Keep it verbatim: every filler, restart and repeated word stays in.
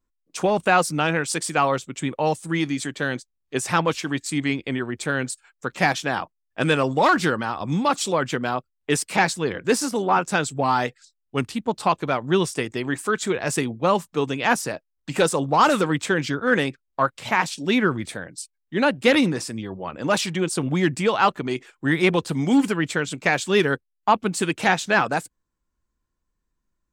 twelve thousand nine hundred sixty dollars between all three of these returns is how much you're receiving in your returns for cash now. And then a larger amount, a much larger amount, is cash later. This is a lot of times why when people talk about real estate, they refer to it as a wealth building asset, because a lot of the returns you're earning are cash later returns. You're not getting this in year one unless you're doing some weird deal alchemy where you're able to move the returns from cash later up into the cash now. That's